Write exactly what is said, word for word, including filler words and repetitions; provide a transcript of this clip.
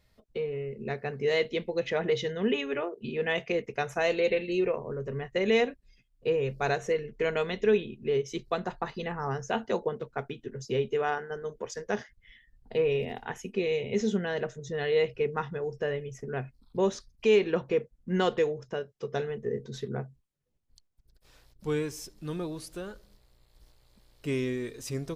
eh, la cantidad de tiempo que llevas leyendo un libro, y una vez que te cansás de leer el libro o lo terminaste de leer, eh, parás el cronómetro y le decís cuántas páginas avanzaste o cuántos capítulos, y ahí te van dando un porcentaje. Eh, así que esa es una de las funcionalidades que más me gusta de mi celular. ¿Vos qué es lo que no te gusta totalmente de tu celular? Pues no me gusta que siento